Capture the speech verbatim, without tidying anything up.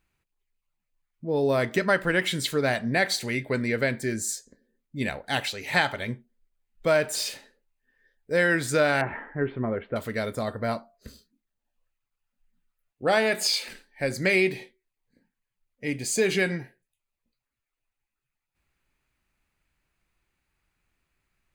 We'll uh, get my predictions for that next week when the event is, you know, actually happening. But there's uh, there's some other stuff we got to talk about. Riot has made a decision